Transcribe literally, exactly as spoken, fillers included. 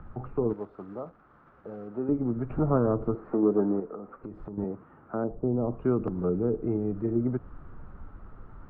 ok torbasında. Ee, dediği gibi bütün hayatın sinirini, öfkesini, her şeyini atıyordum böyle. Ee, deli gibi